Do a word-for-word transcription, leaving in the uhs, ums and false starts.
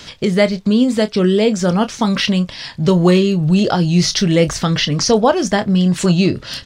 is that it means that your legs are not functioning the way we are used to legs functioning. So what does that mean for you?